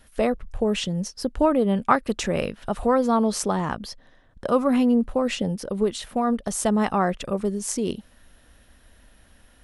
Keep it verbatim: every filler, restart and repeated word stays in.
fair proportions supported an architrave of horizontal slabs, the overhanging portions of which formed a semi-arch over the sea.